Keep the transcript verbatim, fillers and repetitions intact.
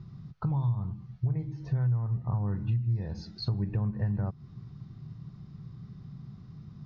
Come on, we need to turn on our G P S so we don't end up